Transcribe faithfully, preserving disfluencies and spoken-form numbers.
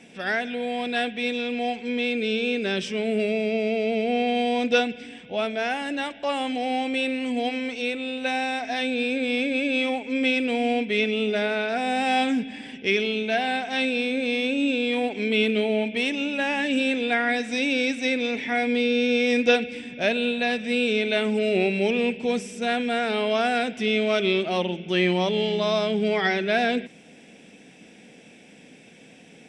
يفعلون بالمؤمنين شهود وما نقموا منهم إلا أن يؤمنوا بالله إلا أن يؤمنوا بالله العزيز الحميد الذي له ملك السماوات والأرض والله على